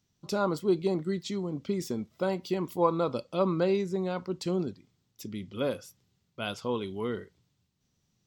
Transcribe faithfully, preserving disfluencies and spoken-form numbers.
Thomas, we again greet you in peace and thank him for another amazing opportunity to be blessed by his holy word.